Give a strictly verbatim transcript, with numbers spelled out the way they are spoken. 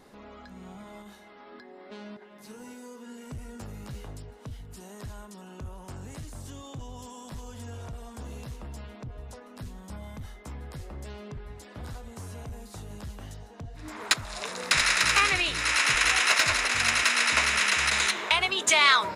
Do you believe me that I'm a lonely soul? Would you love me? I've been searching. Enemy! Enemy down!